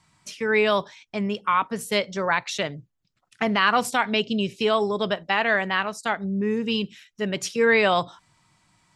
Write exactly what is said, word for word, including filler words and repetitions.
material in the opposite direction. And that'll start making you feel a little bit better. And that'll start moving the material